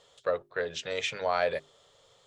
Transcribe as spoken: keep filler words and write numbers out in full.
brokerage nationwide.